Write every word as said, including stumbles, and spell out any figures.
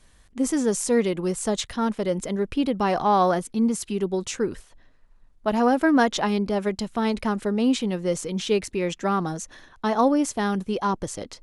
This is asserted with such confidence and repeated by all as indisputable truth. But however much I endeavored to find confirmation of this in Shakespeare's dramas, I always found the opposite.